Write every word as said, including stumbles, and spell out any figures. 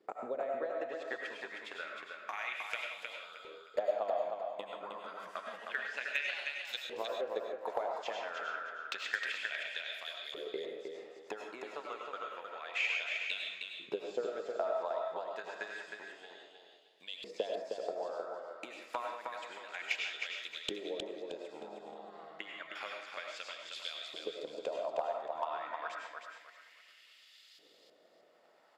Uh, when I read the descriptions of each of them, I felt at home in the world. Part of the question or description that I identified with is there is a little bit of a why should I in the service of like, well, does this make sense, or is following this rule actually the right thing to do, or is this rule being imposed by someone whose value systems don't align with mine, or